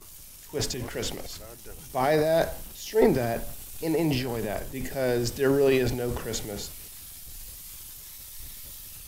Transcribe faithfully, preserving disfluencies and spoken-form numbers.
Twisted Christmas. Buy that, stream that, and enjoy that, because there really is no Christmas